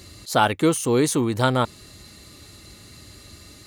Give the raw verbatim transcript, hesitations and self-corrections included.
सारक्यो सोय सुविधा नात.